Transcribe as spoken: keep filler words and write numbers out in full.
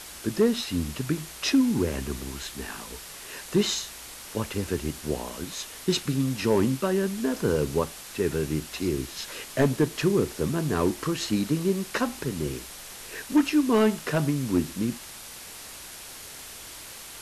But there seemed to be two animals now. This, whatever it was, is being joined by another whatever it is, and the two of them are now proceeding in company. Would you mind coming with me,